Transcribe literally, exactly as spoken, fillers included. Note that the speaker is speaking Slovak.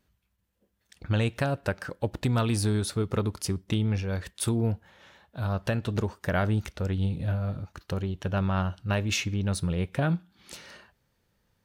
mlieka, tak optimalizujú svoju produkciu tým, že chcú tento druh kravy, ktorý, ktorý teda má najvyšší výnos mlieka,